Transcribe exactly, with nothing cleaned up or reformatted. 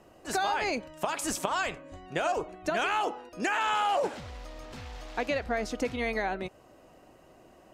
Fox is fine. Me. Fox is fine. No, Don't no, no! I get it, Price. You're taking your anger out of me.